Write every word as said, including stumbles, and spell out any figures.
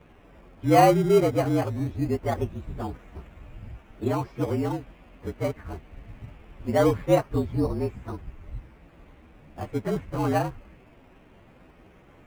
Tu as allumé la dernière bougie de ta résistance. Et en souriant, peut-être, tu l'as offerte au jour naissant. À cet instant-là,